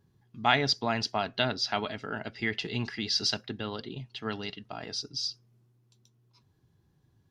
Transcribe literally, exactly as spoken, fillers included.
Bias blind spot does, however, appear to increase susceptibility to related biases.